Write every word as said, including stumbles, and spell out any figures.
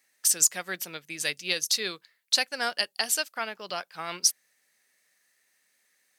has covered some of these ideas too. Check them out at s f chronicle dot com.